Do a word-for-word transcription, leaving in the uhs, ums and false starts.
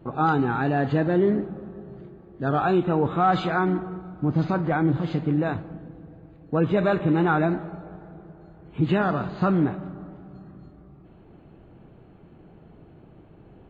القرآن على جبل لرأيته خاشعا متصدعا من خشية الله. والجبل كما نعلم حجارة صمة.